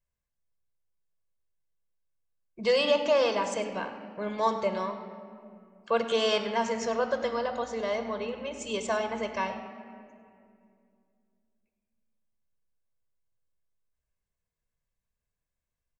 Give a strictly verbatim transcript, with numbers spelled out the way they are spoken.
Yo diría que la selva, un monte, ¿no? Porque en el ascensor roto tengo la posibilidad de morirme si esa vaina se cae.